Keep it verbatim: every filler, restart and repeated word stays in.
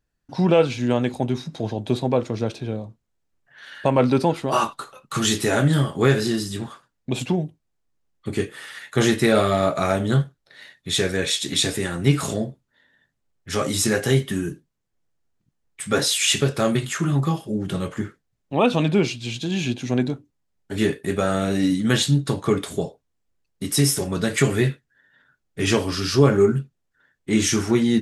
Du coup, là, j'ai eu un écran de fou pour genre deux cents balles, tu vois, je l'ai acheté il y a pas mal de temps, tu vois. Ah, qu- quand j'étais à Amiens, ouais, vas-y, vas-y, dis-moi. Bah, c'est tout, hein. Ok. Quand j'étais à, à Amiens, j'avais acheté, j'avais un écran, genre, il faisait la taille de, tu- bah, je sais pas, t'as un BenQ là encore, ou t'en as plus? Ouais, j'en ai deux, je, je t'ai dit, j'ai tout, j'en ai deux. Ok, et ben, imagine t'en colles trois. Et tu sais, c'était en mode incurvé, et genre, je jouais à LoL, et je voyais